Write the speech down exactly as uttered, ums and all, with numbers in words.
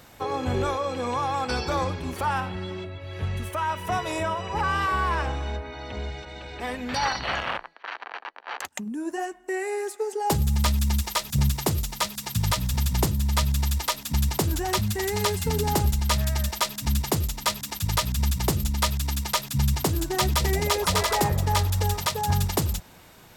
I wanna know, don't wanna go too far, too far from your heart. And I, I knew that this was love. Knew that this was love. Knew that this was love, love, love, love.